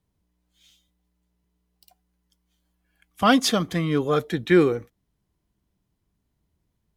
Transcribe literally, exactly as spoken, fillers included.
Find something you love to do